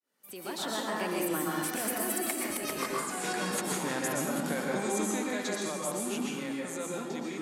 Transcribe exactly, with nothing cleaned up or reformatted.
Вашего организма в пространстве. Остановка, высокое качество обслуживания, заботливый